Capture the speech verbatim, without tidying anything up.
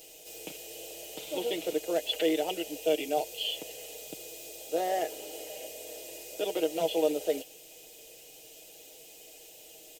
Looking for the correct speed, one hundred thirty knots. There, a little bit of nozzle and the thing.